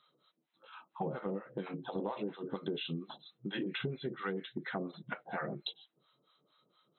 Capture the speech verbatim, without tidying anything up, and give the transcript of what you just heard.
However, in pathological conditions, the intrinsic rate becomes apparent.